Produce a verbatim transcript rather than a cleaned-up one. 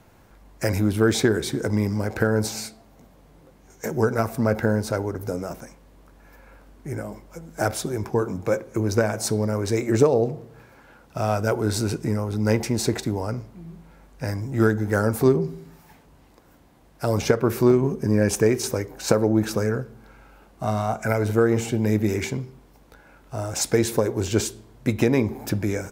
And he was very serious. I mean, my parents, were it not for my parents, I would have done nothing. You know, absolutely important, but it was that. So when I was eight years old, uh, that was, you know, it was in nineteen sixty-one, mm-hmm. and Yuri Gagarin flew. Alan Shepard flew in the United States like several weeks later. Uh, and I was very interested in aviation. Uh, space flight was just beginning to be a